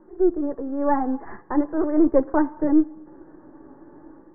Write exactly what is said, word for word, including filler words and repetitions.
Speaking at the U N, and it's a really good question.